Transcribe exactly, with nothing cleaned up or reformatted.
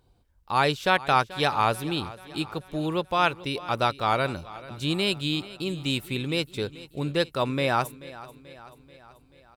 आयशा टाकिया आज़मी इक पूर्व भारती अदाकारा न जि'नें गी हिंदी फिल्में च उं'दे कम्मै आस्तै